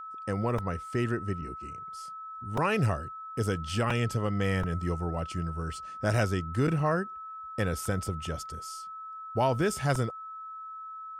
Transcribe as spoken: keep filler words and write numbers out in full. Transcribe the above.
and one of my favorite video games. Reinhardt is a giant of a man in the Overwatch universe that has a good heart and a sense of justice. While this has an